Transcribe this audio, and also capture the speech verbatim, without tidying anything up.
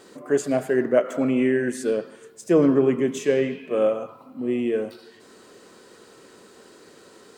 Chris and I figured about twenty years, uh, still in really good shape. Uh, we uh,